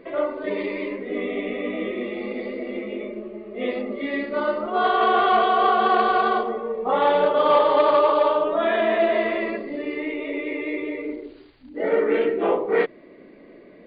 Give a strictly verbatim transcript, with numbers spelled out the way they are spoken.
In Jesus' love, I'll always sing. There is no